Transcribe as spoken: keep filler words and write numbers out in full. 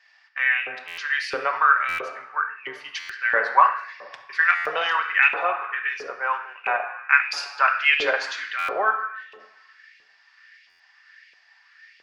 and introduced a number of important new features there as well. If you're not familiar with the App Hub, it is available at apps dot d h s two dot org.